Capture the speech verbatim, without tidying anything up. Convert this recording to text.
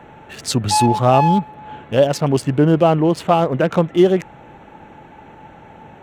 zu Besuch haben. Ja, erst mal muss die Bimmelbahn losfahren und dann kommt Erik